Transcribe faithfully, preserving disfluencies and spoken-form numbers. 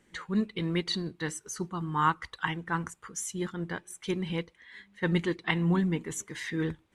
Hund inmitten des Supermarkteingangs posierender Skinhead vermittelt ein mulmiges Gefühl.